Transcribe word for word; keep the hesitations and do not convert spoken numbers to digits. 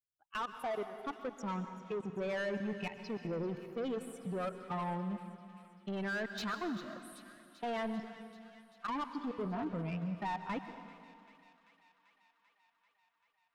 outside of the comfort zone is where you get to really face your own inner challenges. And I have to keep remembering that I